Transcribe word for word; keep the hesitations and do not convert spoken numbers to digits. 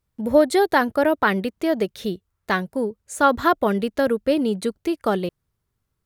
ଭୋଜ ତାଙ୍କର ପାଣ୍ଡିତ୍ୟ ଦେଖି, ତାଙ୍କୁ ସଭାପଣ୍ଡିତ ରୂପେ ନିଯୁକ୍ତି କଲେ ।